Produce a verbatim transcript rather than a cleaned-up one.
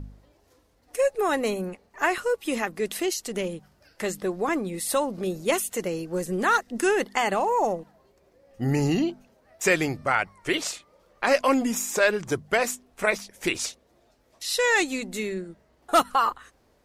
Good morning. I hope you have good fish today, because the one you sold me yesterday was not good at all. Me? Selling bad fish? I only sell the best fresh fish. Sure you do. Ha ha!